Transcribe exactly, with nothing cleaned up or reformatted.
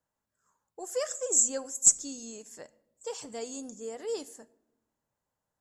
Ufiɣ tizyawt tettkeyyif, tiḥdayin di rrif.